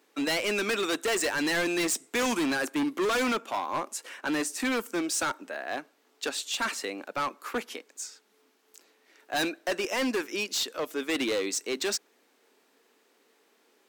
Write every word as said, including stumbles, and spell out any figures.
And they're in the middle of the desert, and they're in this building that has been blown apart, and there's two of them sat there just chatting about cricket. Um, at the end of each of the videos, it just